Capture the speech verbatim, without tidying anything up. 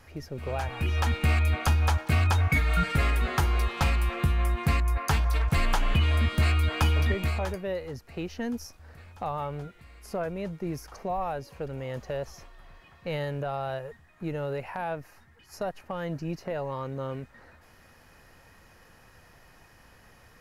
piece of glass. A big part of it is patience. Um, so I made these claws for the mantis, and uh, you know, they have such fine detail on them.